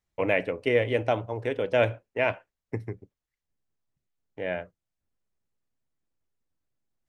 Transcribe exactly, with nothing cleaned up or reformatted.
chỗ này chỗ kia yên tâm, không thiếu chỗ chơi nha. Yeah.